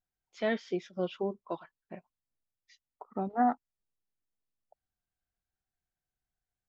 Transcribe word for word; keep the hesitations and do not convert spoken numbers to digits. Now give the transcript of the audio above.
할 수 있어서 좋을 것 같아요. 그러면